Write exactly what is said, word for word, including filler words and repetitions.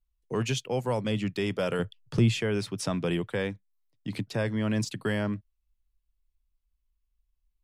or just overall made your day better, please share this with somebody, okay? You can tag me on Instagram.